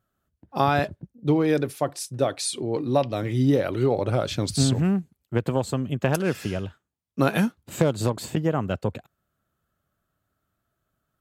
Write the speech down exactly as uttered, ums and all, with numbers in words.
Nej, då är det faktiskt dags att ladda en rejäl rad här, känns det mm-hmm. som. Vet du vad som inte heller är fel? Nej. Födelsedagsfirandet och